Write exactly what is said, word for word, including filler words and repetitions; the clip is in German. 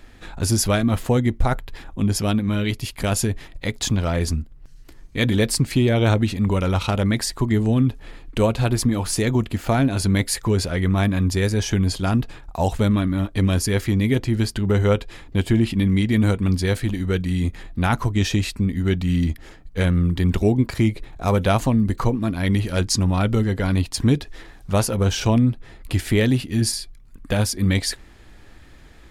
Also es war immer vollgepackt und es waren immer richtig krasse Actionreisen. Ja, die letzten vier Jahre habe ich in Guadalajara, Mexiko gewohnt. Dort hat es mir auch sehr gut gefallen. Also Mexiko ist allgemein ein sehr, sehr schönes Land, auch wenn man immer, immer sehr viel Negatives drüber hört. Natürlich in den Medien hört man sehr viel über die Narkogeschichten, über die, ähm, den Drogenkrieg, aber davon bekommt man eigentlich als Normalbürger gar nichts mit. Was aber schon gefährlich ist, dass in Mexiko